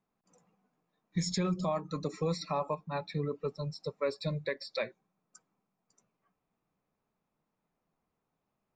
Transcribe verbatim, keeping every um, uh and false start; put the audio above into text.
He still thought that the first half of Matthew represents the Western text type.